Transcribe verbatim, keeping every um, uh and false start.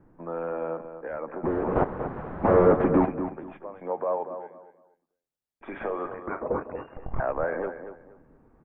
Uh, ja, dat proberen we uh, te doen. Een beetje spanning opbouwen. Het is zo dat ja, wij heel